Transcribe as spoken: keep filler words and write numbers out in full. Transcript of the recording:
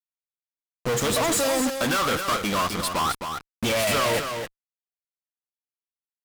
which was also another fucking awesome spot. Yeah. So,